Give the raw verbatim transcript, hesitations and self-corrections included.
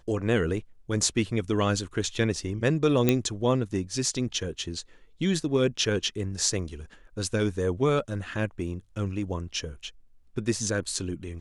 Ordinarily, when speaking of the rise of Christianity, men belonging to one of the existing churches use the word church in the singular, as though there were and had been only one church. But this is absolutely incorrect.